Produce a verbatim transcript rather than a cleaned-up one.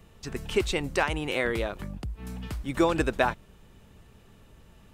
to the kitchen dining area. You go into the back